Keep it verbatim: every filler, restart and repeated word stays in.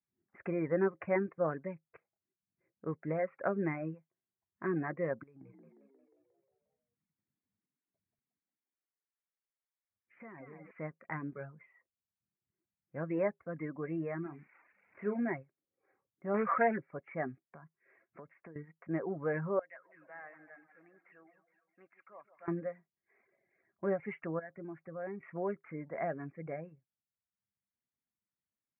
Skriven av Kent Wahlbeck. Uppläst av mig, Anna Döbling. Kära Seth Ambrose. Jag vet vad du går igenom. Tro mig. Jag har själv fått kämpa. Fått stå ut med oerhörda umbäranden från min tro, mitt skapande. Och jag förstår att det måste vara en svår tid även för dig.